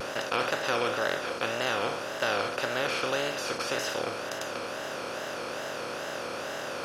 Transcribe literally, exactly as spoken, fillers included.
holiday and now they are commercially successful.